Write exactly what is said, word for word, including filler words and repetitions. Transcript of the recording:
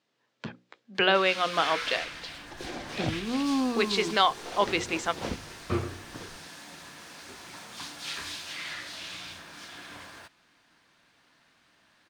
p- blowing on my object. Ooh. Which is not obviously something.